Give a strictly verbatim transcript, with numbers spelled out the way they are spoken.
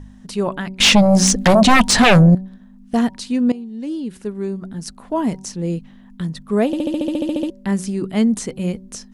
your actions and your tone, that you may leave the room as quietly and gracefully as you enter it.